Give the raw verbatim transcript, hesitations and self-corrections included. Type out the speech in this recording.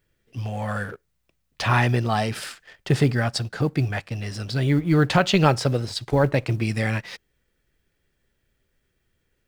more time in life to figure out some coping mechanisms. Now, you you were touching on some of the support that can be there, and I